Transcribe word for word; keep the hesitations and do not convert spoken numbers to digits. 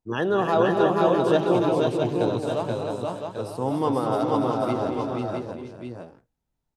مع ان انا حاولت احاول انصحهم صح، بس هم ما ما فيها فيها